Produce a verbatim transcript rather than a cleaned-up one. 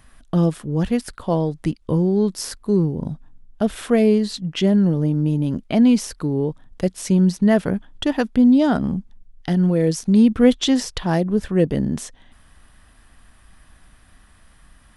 of what is called the old school, a phrase generally meaning any school that seems never to have been young and wears knee breeches tied with ribbons.